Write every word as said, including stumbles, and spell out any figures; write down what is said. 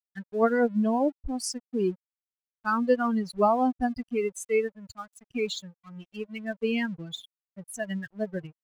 an order of nolle prosequi, founded on his well-authenticated state of intoxication on the evening of the ambush, had set him at liberty.